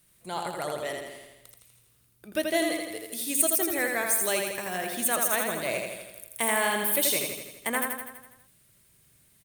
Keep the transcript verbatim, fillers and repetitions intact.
not irrelevant. But then he slips in paragraphs like uh, he's outside one day and fishing, and after